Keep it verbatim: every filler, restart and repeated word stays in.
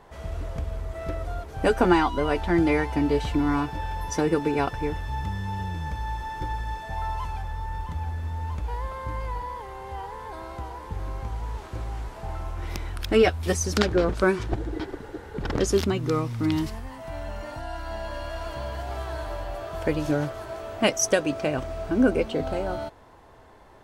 He'll come out though. I turned the air conditioner off, so he'll be out here. Oh, yep, this is my girlfriend. This is my girlfriend. Pretty girl. Hey, stubby tail. I'm gonna get your tail.